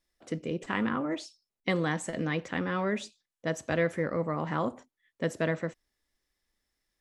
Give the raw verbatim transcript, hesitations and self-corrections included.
to daytime hours and less at nighttime hours. That's better for your overall health. That's better for